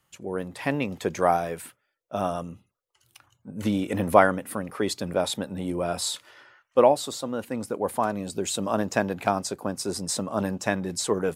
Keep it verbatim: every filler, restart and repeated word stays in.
were intending to drive um, the an environment for increased investment in the U S, but also some of the things that we're finding is there's some unintended consequences and some unintended sort of